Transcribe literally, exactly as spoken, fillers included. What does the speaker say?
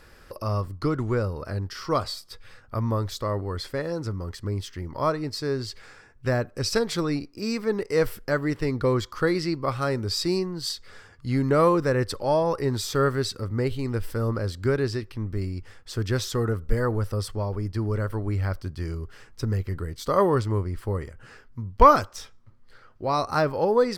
of goodwill and trust among Star Wars fans, amongst mainstream audiences, that essentially, even if everything goes crazy behind the scenes, you know that it's all in service of making the film as good as it can be. So just sort of bear with us while we do whatever we have to do to make a great Star Wars movie for you. But while I've always